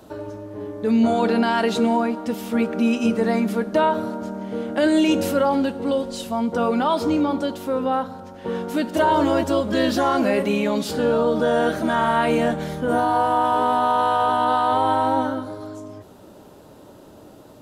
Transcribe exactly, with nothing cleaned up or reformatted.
De moordenaar is nooit de freak die iedereen verdacht. Een lied verandert plots van toon als niemand het verwacht. Vertrouw nooit op de zanger die onschuldig naar je lacht.